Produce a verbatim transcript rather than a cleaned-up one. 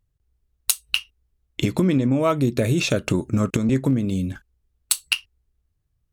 ikumi n'emwe wagaitaho ishatu notunga ikumi n'ina.